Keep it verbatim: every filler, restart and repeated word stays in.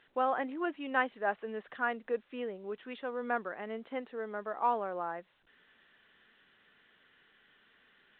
Well, and who has united us in this kind, good feeling, which we shall remember and intend to remember all our lives?